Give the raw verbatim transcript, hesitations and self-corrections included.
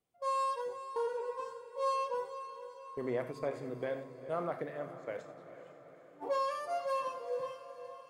Hear me emphasizing the bend? Now I'm not going to emphasize it.